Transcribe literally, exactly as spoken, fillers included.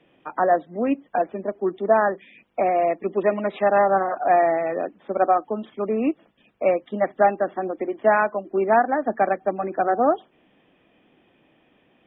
A les vuit, al Centre Cultural, eh, proposem una xerrada eh, sobre balcons florits, eh, quines plantes s'han d'utilitzar, com cuidar-les, a càrrec de Mònica Badós.